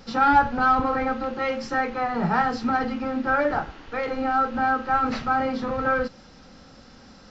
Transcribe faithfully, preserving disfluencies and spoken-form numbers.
Shot now moving up to take second, has Magic in third. Fading out now comes Spanish Rulers.